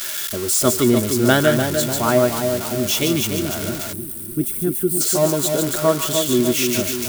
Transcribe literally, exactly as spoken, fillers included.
There was something in his manner, his quiet, unchanging manner, which kept us almost unconsciously restrained.